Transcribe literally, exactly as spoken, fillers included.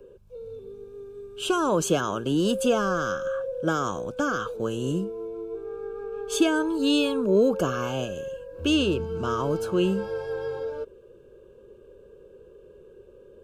少小离家老大回，乡音无改鬓毛衰。